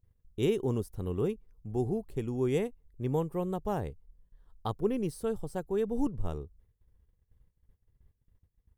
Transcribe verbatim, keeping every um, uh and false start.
এই অনুষ্ঠানলৈ বহু খেলুৱৈয়ে নিমন্ত্ৰণ নাপায়। আপুনি নিশ্চয় সঁচাকৈয়ে বহুত ভাল!